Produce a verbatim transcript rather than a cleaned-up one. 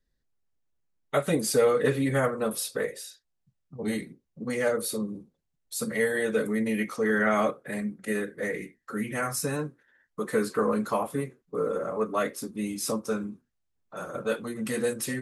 I think so, if you have enough space. We we have some some area that we need to clear out and get a greenhouse in because growing coffee uh, I would like to be something uh, that we can get into